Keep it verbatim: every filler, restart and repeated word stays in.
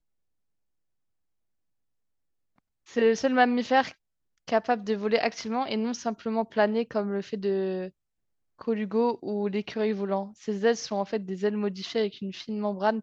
C'est le seul mammifère capable de voler activement et non simplement planer comme le fait de Colugo ou l'écureuil volant. Ces ailes sont en fait des ailes modifiées avec une fine membrane